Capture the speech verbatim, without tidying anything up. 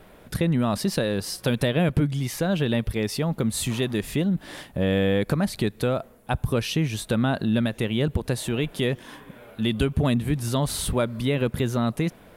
très nuancé. Ça, c'est un terrain un peu glissant, j'ai l'impression, comme sujet de film. Euh, comment est-ce que tu as approché justement le matériel pour t'assurer que les deux points de vue, disons, soient bien représentés?